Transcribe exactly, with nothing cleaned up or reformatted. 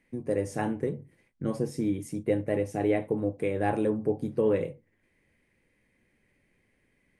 interesante. No sé si, si te interesaría como que darle un poquito de,